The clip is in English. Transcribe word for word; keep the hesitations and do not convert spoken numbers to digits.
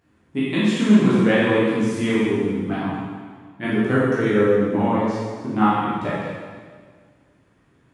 The instrument was readily concealed within the mount, and the perpetrator of the noise could not be detected.